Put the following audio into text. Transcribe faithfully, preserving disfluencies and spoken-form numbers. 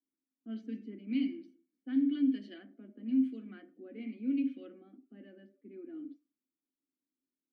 Els suggeriments s'han plantejat per tenir un format coherent i uniforme per a descriure'ls.